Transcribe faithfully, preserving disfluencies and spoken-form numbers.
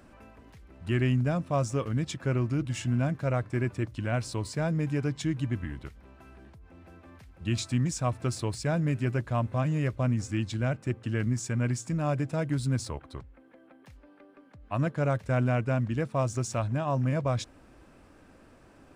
Gereğinden fazla öne çıkarıldığı düşünülen karaktere tepkiler sosyal medyada çığ gibi büyüdü. Geçtiğimiz hafta sosyal medyada kampanya yapan izleyiciler tepkilerini senaristin adeta gözüne soktu. Ana karakterlerden bile fazla sahne almaya başladı.